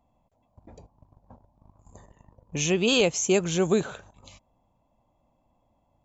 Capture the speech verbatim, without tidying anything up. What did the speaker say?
живее всех живых